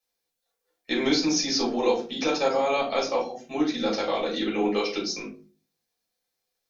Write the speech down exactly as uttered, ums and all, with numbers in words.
Wir müssen sie sowohl auf bilateraler als auch auf multilateraler Ebene unterstützen.